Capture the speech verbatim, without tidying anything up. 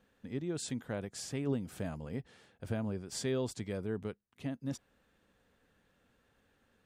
an idiosyncratic sailing family, a family that sails together but can't necessarily